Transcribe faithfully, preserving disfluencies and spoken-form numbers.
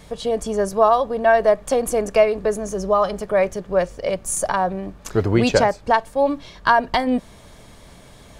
opportunities as well. We know that Tencent's gaming business is well integrated with its um, with WeChat. WeChat platform, um, and